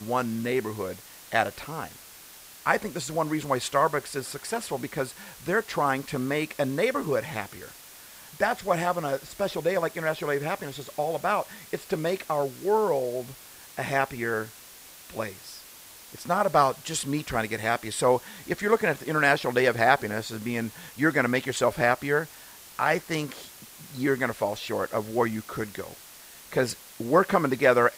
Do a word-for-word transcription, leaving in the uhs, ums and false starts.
one neighborhood at a time. I think this is one reason why Starbucks is successful, because they're trying to make a neighborhood happier. That's what having a special day like International Day of Happiness is all about. It's to make our world a happier place. It's not about just me trying to get happy. So if you're looking at the International Day of Happiness as being you're going to make yourself happier, I think you're going to fall short of where you could go. Because we're coming together